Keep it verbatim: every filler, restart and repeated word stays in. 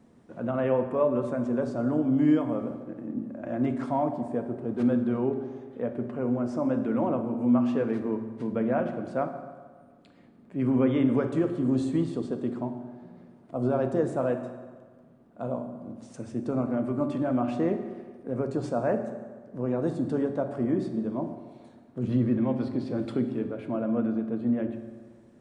Dans l'aéroport de Los Angeles, un long mur, un écran qui fait à peu près deux mètres de haut et à peu près au moins cent mètres de long. Alors vous, vous marchez avec vos, vos bagages comme ça, puis vous voyez une voiture qui vous suit sur cet écran. Alors vous arrêtez, elle s'arrête. Alors ça s'étonne quand même. Vous continuez à marcher, la voiture s'arrête, vous regardez, c'est une Toyota Prius évidemment. Je dis évidemment parce que c'est un truc qui est vachement à la mode aux États-Unis.